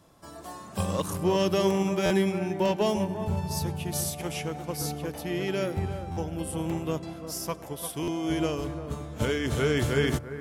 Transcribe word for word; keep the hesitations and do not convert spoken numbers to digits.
Ah bu adam benim babam, sekiz köşe kasketiyle, omuzunda sakosuyla. Hey hey hey.